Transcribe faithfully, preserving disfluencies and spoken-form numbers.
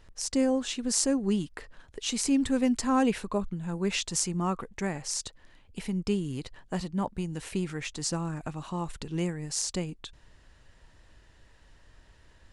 Still, she was so weak that she seemed to have entirely forgotten her wish to see Margaret dressed, if indeed that had not been the feverish desire of a half-delirious state.